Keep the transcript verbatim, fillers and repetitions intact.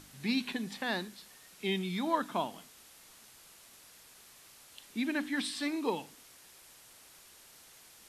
Be content in your calling. Even if you're single,